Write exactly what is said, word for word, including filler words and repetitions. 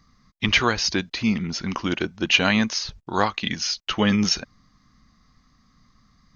Interested teams included the Giants, Rockies, Twins,